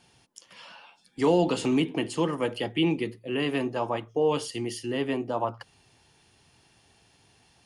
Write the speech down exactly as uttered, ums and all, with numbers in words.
Joogas on mitmeid survet ja pingeid leevendavaid poose, mis leevendavad